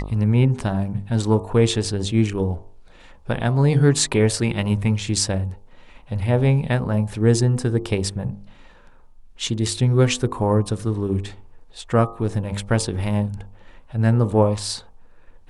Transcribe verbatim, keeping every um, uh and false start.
in the meantime, as loquacious as usual. But Emily heard scarcely anything she said, and having at length risen to the casement, she distinguished the chords of the lute, struck with an expressive hand, and then the voice,